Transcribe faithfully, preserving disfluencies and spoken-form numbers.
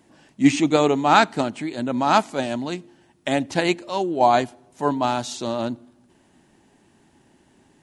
You shall go to my country and to my family and take a wife for my son